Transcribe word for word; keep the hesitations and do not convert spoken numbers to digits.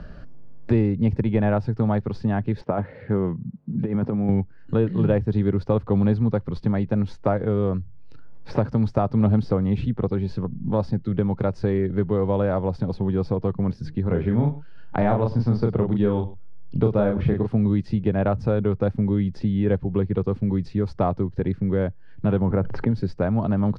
ty některé generace k tomu mají prostě nějaký vztah, dejme tomu lidé, kteří vyrůstali v komunismu, tak prostě mají ten vztah, vztah k tomu státu mnohem silnější, protože si vlastně tu demokracii vybojovali a vlastně osvobodil se od toho komunistického režimu. A já vlastně jsem se probudil do té už jako fungující generace, do té fungující republiky, do toho fungujícího státu, který funguje na demokratickém systému a nemám k